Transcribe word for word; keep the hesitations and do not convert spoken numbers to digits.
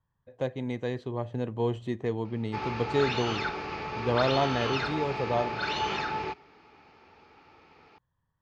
लगता है कि नेताजी सुभाष चंद्र बोस जी थे, वो भी नहीं, तो बचे दो, जवाहरलाल नेहरू जी और सरदार